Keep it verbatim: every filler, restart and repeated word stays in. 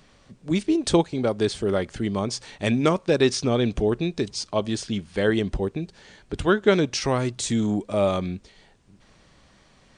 We've been talking about this for like three months, and not that it's not important. It's obviously very important, but we're going to try to um,